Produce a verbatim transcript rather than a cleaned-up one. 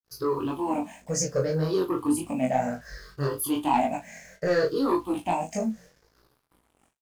questo lavoro, così come io, così come la eh, Zvetaeva. Eh, io ho portato